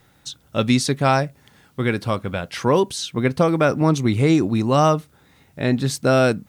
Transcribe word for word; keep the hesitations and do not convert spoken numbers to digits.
of isekai. We're going to talk about tropes. We're going to talk about ones we hate, we love, and just uh,